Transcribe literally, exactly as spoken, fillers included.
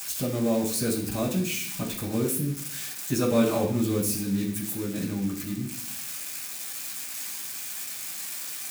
Ist dann aber auch sehr sympathisch, hat geholfen, ist aber halt auch nur so als diese Nebenfigur in Erinnerung geblieben.